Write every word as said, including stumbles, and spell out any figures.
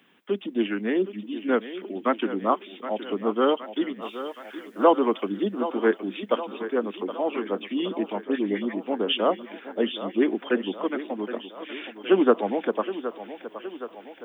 Petit déjeuner du dix-neuf au vingt-deux mars entre neuf heures et midi. Lors de votre visite, vous pourrez aussi participer à notre grand jeu gratuit et tenter de gagner des bons d'achat à utiliser auprès de vos commerçants d'Autun. Je vous attends donc à partir.